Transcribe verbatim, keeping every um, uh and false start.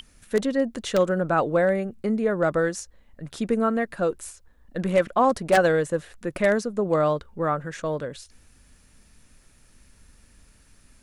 fidgeted the children about wearing India rubbers and keeping on their coats, and behaved altogether as if the cares of the world were on her shoulders.